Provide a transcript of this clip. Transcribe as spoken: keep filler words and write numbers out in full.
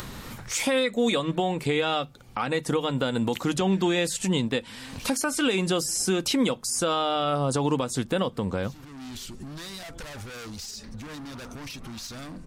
최고 연봉 계약 안에 들어간다는 뭐 그 정도의 수준인데 텍사스 레인저스 팀 역사적으로 봤을 때는 어떤가요?